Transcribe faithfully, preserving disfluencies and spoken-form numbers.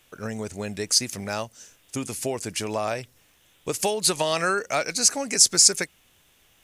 partnering with Winn-Dixie from now through the fourth of July with Folds of Honor. Uh, just go and get specific